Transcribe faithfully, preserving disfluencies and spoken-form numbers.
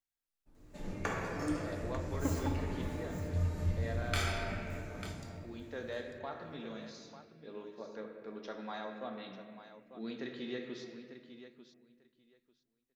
É, o acordo que o Inter queria era o Inter deve quatro milhões pelo, pelo, pelo Thiago Maia ao Flamengo. O Inter queria que os